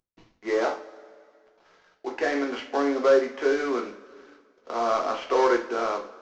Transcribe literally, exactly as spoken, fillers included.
Yeah. We came in the spring of eighty-two, and uh, I started uh,